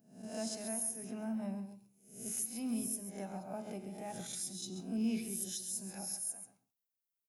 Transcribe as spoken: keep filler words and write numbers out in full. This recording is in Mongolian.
Шарайцгүй юм аа. Экстремизмтэй холбоотой гэдээ ойлгосон чинь хүний эрхийг зөрчсөн тооцсон.